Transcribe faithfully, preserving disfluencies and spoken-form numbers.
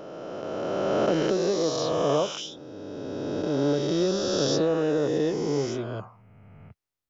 En tots aquests llocs emetien C L R T música.